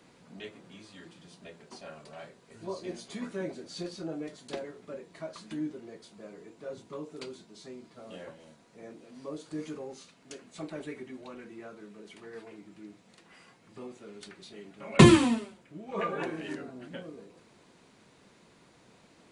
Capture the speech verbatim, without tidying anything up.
make it easier to just make it sound right. It well, it's two things. It sits in a mix better, but it cuts through the mix better. It does both of those at the same time. Yeah, yeah. And most digitals, sometimes they could do one or the other, but it's rare when you could do both of those at the same time. Whoa! Whoa.